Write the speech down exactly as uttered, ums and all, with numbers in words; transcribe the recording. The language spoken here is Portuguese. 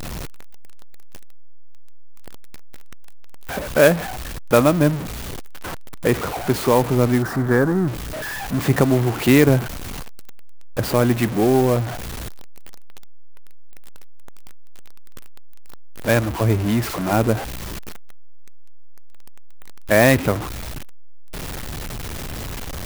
É, dá na mesma. Aí fica com o pessoal, que os amigos se verem, não fica muvuqueira. É só ali de boa. É, não corre risco, nada. É, então.